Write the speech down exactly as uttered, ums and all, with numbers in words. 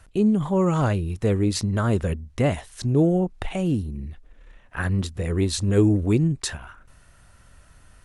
In Horai there is neither death nor pain, and there is no winter.